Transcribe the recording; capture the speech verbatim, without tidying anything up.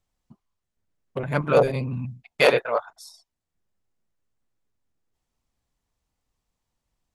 Por ejemplo, ¿en qué área trabajas?